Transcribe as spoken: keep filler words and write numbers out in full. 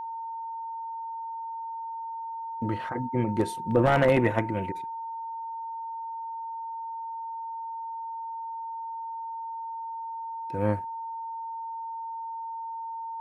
بيحجم الجسم بمعنى ايه بيحجم الجسم؟ تمام.